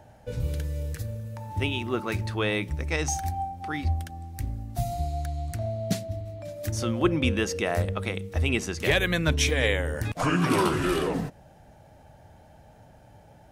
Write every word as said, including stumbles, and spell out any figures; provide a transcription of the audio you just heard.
I think he looked like a twig. That guy's pretty... So it wouldn't be this guy. Okay, I think it's this guy. Get him in the chair. Finger him.